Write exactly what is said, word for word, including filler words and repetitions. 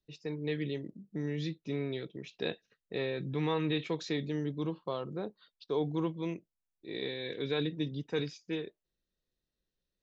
İşte ne bileyim müzik dinliyordum işte. E, Duman diye çok sevdiğim bir grup vardı. İşte o grubun e, özellikle gitaristi